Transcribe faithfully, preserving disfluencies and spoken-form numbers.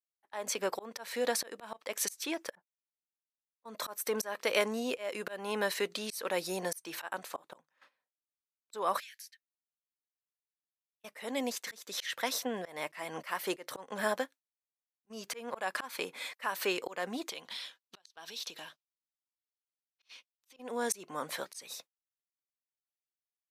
Einziger Grund dafür, dass er überhaupt existierte. Und trotzdem sagte er nie, er übernehme für dies oder jenes die Verantwortung. So auch jetzt. Er könne nicht richtig sprechen, wenn er keinen Kaffee getrunken habe. Meeting oder Kaffee, Kaffee oder Meeting, was war wichtiger? zehn Uhr siebenundvierzig.